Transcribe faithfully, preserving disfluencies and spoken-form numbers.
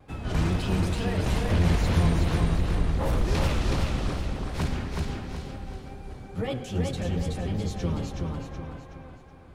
Red team's turret has been destroyed.